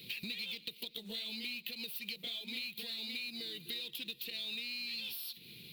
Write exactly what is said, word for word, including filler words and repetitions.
Nigga, get the fuck around me. Come and see about me. Crown me, Maryville to the townies.